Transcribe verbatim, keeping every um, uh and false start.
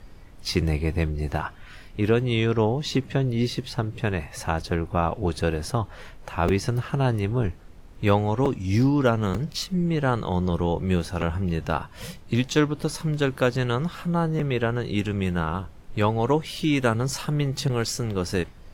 지내게 됩니다. 이런 이유로 시편 이십삼 편의 사 절과 오 절에서 다윗은 하나님을 영어로 you라는 친밀한 언어로 묘사를 합니다. 일 절부터 삼 절까지는 하나님이라는 이름이나 영어로 he라는 삼인칭을 쓴 것에